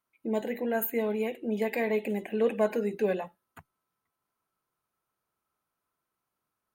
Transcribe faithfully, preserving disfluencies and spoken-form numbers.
Immatrikulazio horiek milaka eraikin eta lur batu dituela.